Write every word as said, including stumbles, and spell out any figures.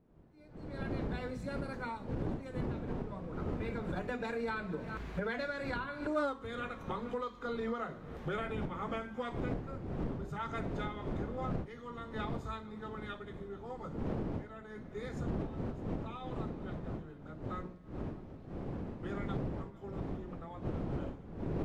මේක වැඩ බැරි ආණ්ඩුව. මේ වැඩ බැරි ආණ්ඩුව මේ රට මංගලොත් කරලා ඉවරයි. මේ රටේ මහ බැංකුවත් එක්ක අපි සාකච්ඡාවක් කරුවා. ඒගොල්ලන්ගේ අවසාන නිගමනය අපිට කිව්වේ කොහොමද? මේ රටේ දේශපාලන ස්ථාවරත්වයක් ඇති වෙන්නේ නැත්නම් මේ රට මංගලොත් වීම නවත්තන්න බෑ.